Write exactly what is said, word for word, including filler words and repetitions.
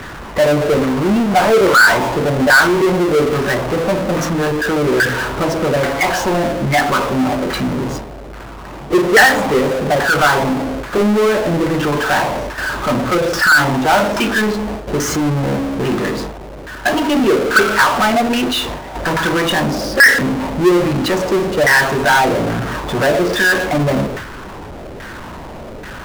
that has been revitalized with valued individuals at different points in their career, plus provide excellent networking opportunities. It does this by providing four individual tracks, from first-time job seekers to senior leaders. Let me give you a quick outline of each, after which I'm certain you'll be just as jazzed as I am to register and then